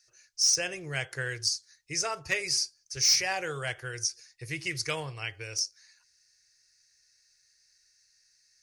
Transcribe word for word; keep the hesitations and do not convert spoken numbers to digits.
setting records. He's on pace to shatter records if he keeps going like this.